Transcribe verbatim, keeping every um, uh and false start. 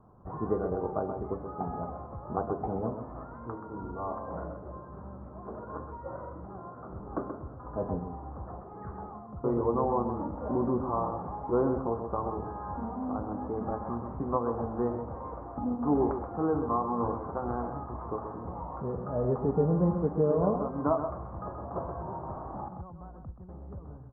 기대가 되고 빨리 듣고 싶습니다. 맞췄군요? 그렇습니다. 사진. 저희 원어원 모두 다 여행을 가고 싶다고 아저씨께 말씀 주신 바가 있는데 또 설레는 마음으로 사랑을 할 수 있을 것 같습니다. 네, 알겠습니다. 현장님 볼게요. 감사합니다.